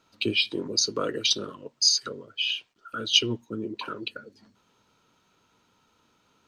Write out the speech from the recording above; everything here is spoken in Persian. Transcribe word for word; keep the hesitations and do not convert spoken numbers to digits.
کشیدیم واسه برگشتن سیاوش. هرچی بکنیم کم کردیم.